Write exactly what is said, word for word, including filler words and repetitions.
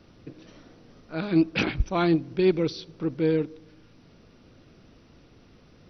and find papers prepared